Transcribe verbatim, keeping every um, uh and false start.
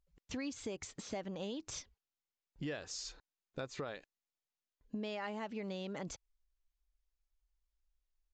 three six seven eight? Yes, that's right. May I have your name and